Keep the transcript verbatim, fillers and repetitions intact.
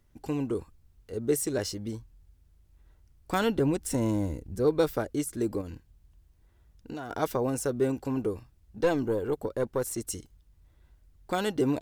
kumdo ebesi la shibi kwanu demutin de obefa East Legon na afa wansa ben kumdo dembre roko Airport City kwanu demu